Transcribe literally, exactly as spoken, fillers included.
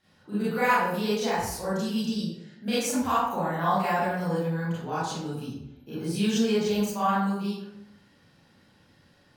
We would grab a V H S or D V D, make some popcorn, and all gather in the living room to watch a movie. It was usually a James Bond movie,